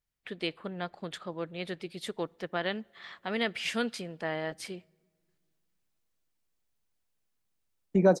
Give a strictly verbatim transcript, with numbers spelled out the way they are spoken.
একটু দেখুন না, খোঁজ খবর নিয়ে যদি কিছু করতে পারেন। আমি না ভীষণ চিন্তায় আছি। ঠিক আছে।